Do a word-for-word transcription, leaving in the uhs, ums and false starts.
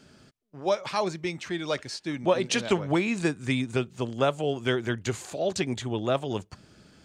What? How is he being treated like a student? Well, in, it's just the way? way that the, the the level they're they're defaulting to a level of